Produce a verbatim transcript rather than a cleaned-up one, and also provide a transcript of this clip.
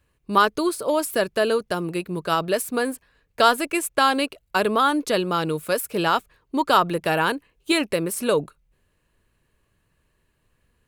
ماتوس اوس سرتلو تمغٕکۍ مقابلس منٛز قازقستانٕکۍ ارمان چلمانوفس خلاف مقابلہٕ کران ییٚلہِ تٔمِس لوٚگ۔